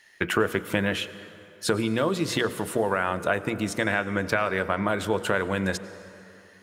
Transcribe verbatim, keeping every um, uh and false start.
a terrific finish. So he knows he's here for four rounds. I think he's going to have the mentality of, I might as well try to win this.